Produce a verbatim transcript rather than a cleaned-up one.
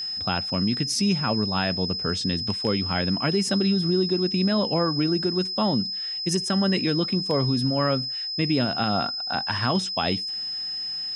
platform, you could see how reliable the person is before you hire them. Are they somebody who's really good with email or really good with phones? Is it someone that you're looking for who's more of maybe a, a, a housewife